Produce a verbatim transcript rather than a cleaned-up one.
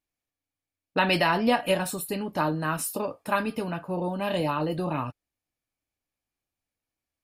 La medaglia era sostenuta al nastro tramite una corona reale dorata.